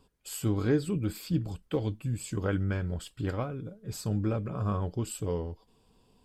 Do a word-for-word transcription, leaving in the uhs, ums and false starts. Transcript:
Ce réseau de fibres tordues sur elles-mêmes en spirale est semblable à un ressort.